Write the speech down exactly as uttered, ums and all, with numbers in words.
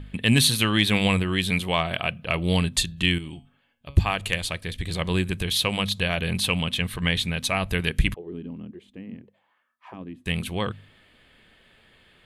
And this is the reason, one of the reasons why I, I wanted to do a podcast like this, because I believe that there's so much data and so much information that's out there that people really don't understand how these things work.